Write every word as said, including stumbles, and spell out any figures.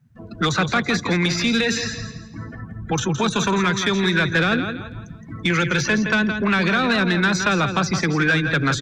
Los ataques con misiles, por supuesto, son una acción unilateral y representan una grave amenaza a la paz y seguridad internacional.